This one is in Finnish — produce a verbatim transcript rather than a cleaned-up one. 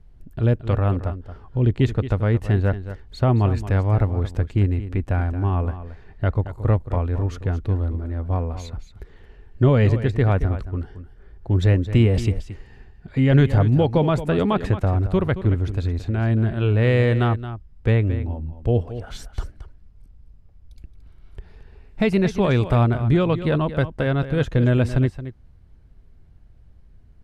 Lettoranta oli kiskottava itsensä sammallista ja varvuista kiinni pitäen maalle, ja koko kroppa oli ruskean turvemöljän vallassa. No ei se tietysti haitannut, kun, kun sen tiesi. Ja nythän mokomasta jo maksetaan, turvekylvystä siis, näin Leena Pengon pohjasta. Hei sinne suoiltaan biologian opettajana työskennellessäni